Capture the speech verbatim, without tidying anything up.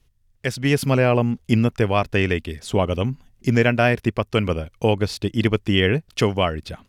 S B S Malayalam ഇന്നത്തെ വാർത്തയിലേക്ക് സ്വാഗതം. ഇന്ന് രണ്ടായിരത്തി പത്തൊൻപത് ഓഗസ്റ്റ് ഇരുപത്തിയേഴ് ചൊവ്വാഴ്ച.